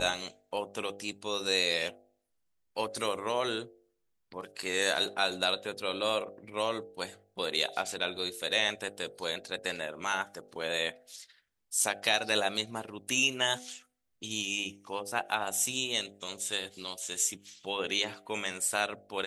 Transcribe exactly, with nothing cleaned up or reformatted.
dan otro tipo de, otro rol, porque al, al darte otro lor- rol, pues podría hacer algo diferente, te puede entretener más, te puede sacar de la misma rutina y cosas así. Entonces, no sé si podrías comenzar por